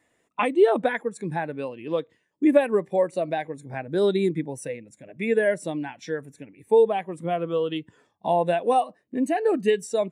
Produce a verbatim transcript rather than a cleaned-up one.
idea of backwards compatibility. Look, we've had reports on backwards compatibility and people saying it's going to be there. So I'm not sure if it's going to be full backwards compatibility, all that. Well, Nintendo did something